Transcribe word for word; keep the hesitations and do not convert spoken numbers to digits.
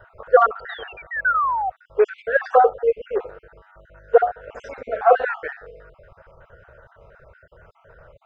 तो छह साल के लिए जब किसी भी हल्ले में